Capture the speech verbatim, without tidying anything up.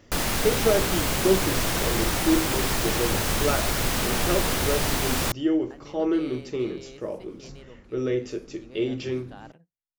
H R P focuses on the improvements within the flat and helps residents deal with common maintenance problems related to aging,